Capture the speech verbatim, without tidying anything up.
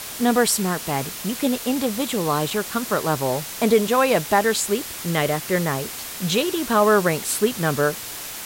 Number Smart Bed, you can individualize your comfort level and enjoy a better sleep night after night. J D Power ranks Sleep Number